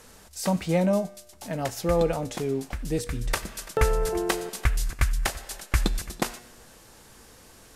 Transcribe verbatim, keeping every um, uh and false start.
some piano, and I'll throw it onto this beat.